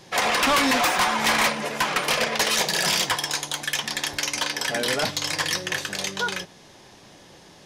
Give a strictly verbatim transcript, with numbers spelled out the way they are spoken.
来了。